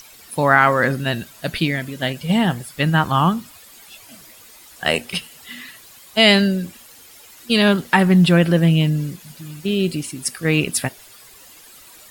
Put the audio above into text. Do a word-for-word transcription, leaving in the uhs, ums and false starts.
four hours and then appear and be like, damn, it's been that long. Like, and, you know, I've enjoyed living in D and D. D C's great. It's